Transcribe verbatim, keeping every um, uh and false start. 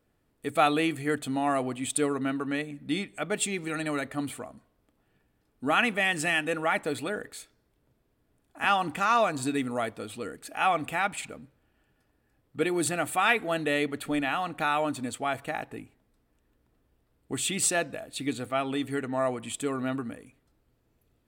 If I leave here tomorrow, would you still remember me? Do you, I bet you even don't even know where that comes from. Ronnie Van Zant didn't write those lyrics. Alan Collins didn't even write those lyrics. Alan captured them. But it was in a fight one day between Alan Collins and his wife, Kathy, where she said that. She goes, if I leave here tomorrow, would you still remember me?